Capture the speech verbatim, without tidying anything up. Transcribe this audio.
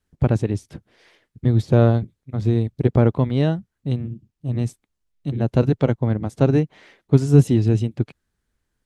para hacer esto. Me gusta, no sé, preparo comida en, en, es- en la tarde para comer más tarde, cosas así. O sea, siento que